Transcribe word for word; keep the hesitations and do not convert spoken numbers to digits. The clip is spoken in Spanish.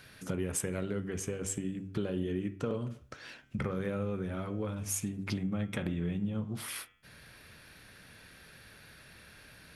Gustaría hacer algo que sea así, playerito, rodeado de agua, así, clima caribeño. Uf,